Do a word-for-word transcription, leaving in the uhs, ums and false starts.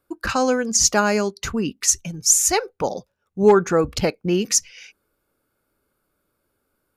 color and style tweaks and simple wardrobe techniques